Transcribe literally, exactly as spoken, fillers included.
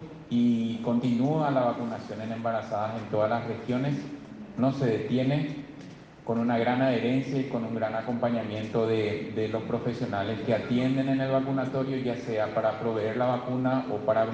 y continúa la vacunación en embarazadas en todas las regiones, no se detiene, con una gran adherencia y con un gran acompañamiento de, de los profesionales que atienden en el vacunatorio, ya sea para proveer la vacuna o para